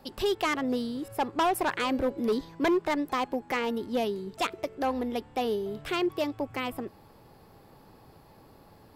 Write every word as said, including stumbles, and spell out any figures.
วิธีการนี้สมบูรณ์สระแอมรูปนี้มันตำตายปูกายนิยัยจะตึกดงมันเล็กเตะแถมเตียงปูกายส